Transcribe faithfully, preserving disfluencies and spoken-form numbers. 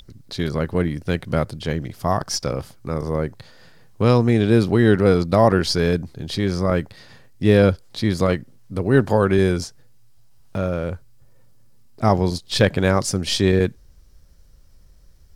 she was like, what do you think about the Jamie Foxx stuff? And I was like, well, I mean, it is weird what his daughter said. And she was like, yeah. She was like, the weird part is, uh, I was checking out some shit